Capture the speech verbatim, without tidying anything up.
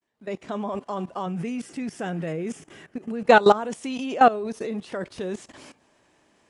They come on, on, on these two Sundays. We've got a lot of C E Os in churches.